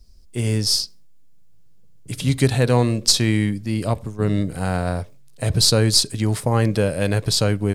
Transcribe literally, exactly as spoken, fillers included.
is if you could head on to the Upper Room uh, episodes, you'll find uh, an episode with